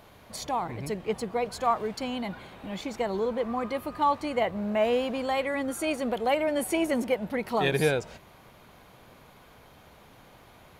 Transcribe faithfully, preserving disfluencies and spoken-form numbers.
start. Mm-hmm. It's a it's a great start routine, and you know she's got a little bit more difficulty that maybe later in the season, but later in the season's getting pretty close. It is.